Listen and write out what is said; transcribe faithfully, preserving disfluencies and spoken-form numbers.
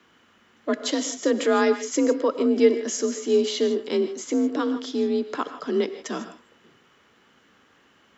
Rochester Drive, Singapore Indian Association and Simpang Kiri Park Connector.